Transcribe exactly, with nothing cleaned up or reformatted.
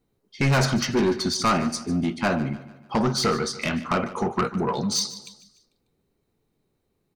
He has contributed to science in the academy, public service and private corporate worlds.